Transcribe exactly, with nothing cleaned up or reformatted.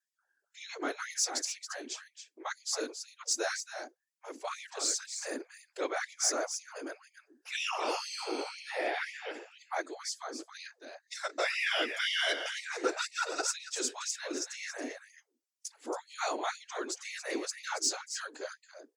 You got my nine sixteen wrench. Michael said, what's that? My father just said, man, go back inside with the women. Yeah. Michael was fine at that. Yeah, man. It just wasn't in his D N A. For a while, Michael Jordan's D N A was not so clear cut.